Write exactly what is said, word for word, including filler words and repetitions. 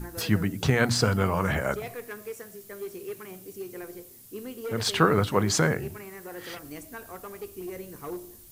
to you, but you can send it on ahead. That's true. That's what he's saying.